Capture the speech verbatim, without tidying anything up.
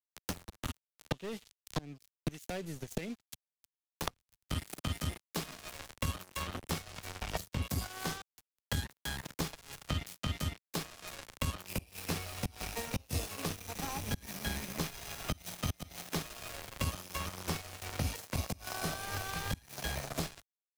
Okay, and this side is the same.